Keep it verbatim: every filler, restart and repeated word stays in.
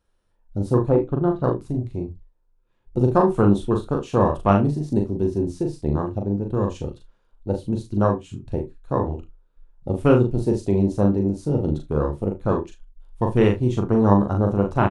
and so Kate could not help thinking. But the conference was cut short by Missus Nickleby's insisting on having the door shut, lest Mister Noggs should take cold, and further persisting in sending the servant girl for a coach, for fear he should bring on another attack